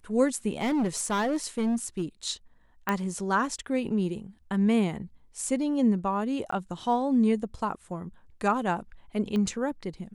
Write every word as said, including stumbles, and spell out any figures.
Towards the end of Silas Finn's speech, at his last great meeting, a man, sitting in the body of the hall near the platform, got up and interrupted him.